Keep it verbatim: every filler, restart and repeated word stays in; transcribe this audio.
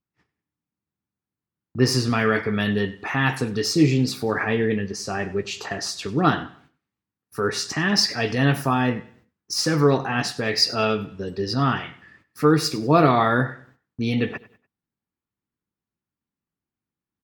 This is my recommended path of decisions for how you're going to decide which tests to run. First task, identify several aspects of the design. First, what are the independent